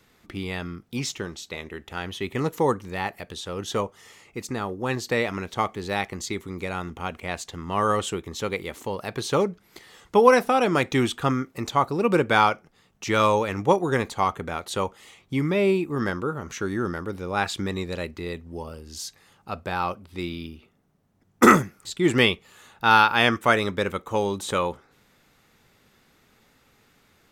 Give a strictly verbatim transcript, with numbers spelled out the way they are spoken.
p.m. Eastern Standard Time. So you can look forward to that episode. So it's now Wednesday. I'm going to talk to Zach and see if we can get on the podcast tomorrow so we can still get you a full episode. But what I thought I might do is come and talk a little bit about Joe and what we're going to talk about. So you may remember, I'm sure you remember, the last mini that I did was about the, excuse me, uh, I am fighting a bit of a cold, so